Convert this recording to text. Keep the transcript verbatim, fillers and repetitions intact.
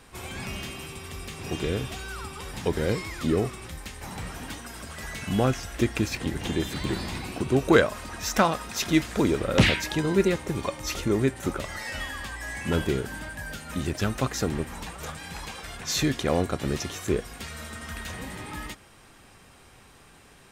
OK OK いいよ。マジで景色が綺麗すぎる。これどこや？下地球っぽいよな。なんか地球の上でやってんのか。地球の上っつうかなんていう。いやジャンプアクションの周期合わんかったらめっちゃきつい。